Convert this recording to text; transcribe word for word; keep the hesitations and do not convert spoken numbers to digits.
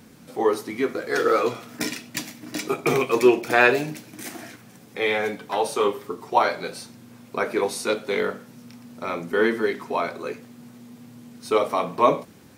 for us to give the arrow a little padding, and also for quietness, like it'll sit there um, very very quietly. So if I bump